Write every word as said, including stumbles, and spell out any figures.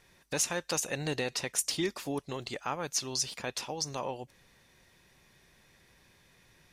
Weshalb das Ende der Textilquoten und die Arbeitslosigkeit tausender Europäer